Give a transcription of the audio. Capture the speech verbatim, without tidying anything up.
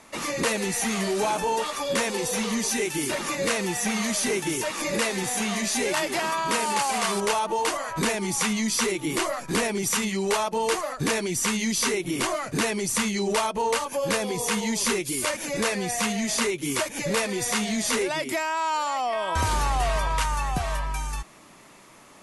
Let me see you wobble, let me see you shake it, let me see you shake it, let me see you shake it, let me see you wobble, let me see you shake it, let me see you wobble, let me see you shake it, let me see you wobble, let me see you shake it, let me see you shake it, let me see you shake it. Let go.